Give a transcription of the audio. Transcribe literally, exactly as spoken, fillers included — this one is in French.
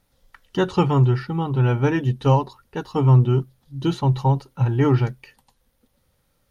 quatre-vingt-deux chemin de la Vallée du Tordre, quatre-vingt-deux, deux cent trente à Léojac